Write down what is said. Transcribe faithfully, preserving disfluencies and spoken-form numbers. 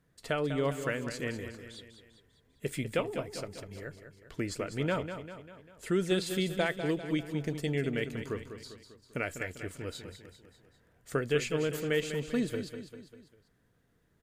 Tell your friends and neighbors. If you don't like something here, please let me know. Through this feedback loop, we can continue to make improvements. And I thank you for listening. For additional information, please visit